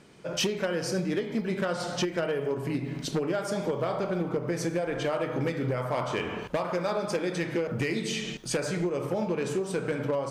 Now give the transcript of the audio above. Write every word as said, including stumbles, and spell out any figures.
cei care sunt direct implicați, cei care vor fi spoliați încă o dată, pentru că P S D are ce are cu mediul de afaceri. Parcă n-ar înțelege că de aici se asigură fonduri, resurse pentru a